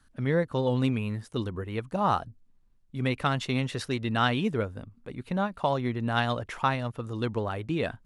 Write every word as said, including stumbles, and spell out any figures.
A miracle only means the liberty of God. You may conscientiously deny either of them, but you cannot call your denial a triumph of the liberal idea.